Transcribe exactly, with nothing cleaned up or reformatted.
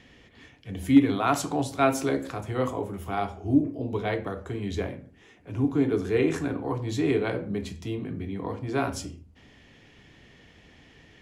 En de vierde en laatste concentratielek gaat heel erg over de vraag hoe onbereikbaar kun je zijn? En hoe kun je dat regelen en organiseren met je team en binnen je organisatie?